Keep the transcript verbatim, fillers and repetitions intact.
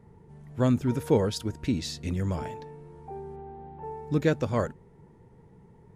Run through the forest with peace in your mind. Look at the heart.